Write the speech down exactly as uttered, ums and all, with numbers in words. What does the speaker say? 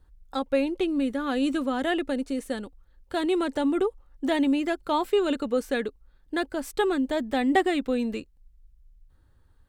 ఆ పెయింటింగ్ మీద ఐదు వారాలు పని చేసాను, కానీ మా తమ్ముడు దాని మీద కాఫీ ఒలకబోసాడు. నా కష్టమంతా దండగ అయిపోయింది.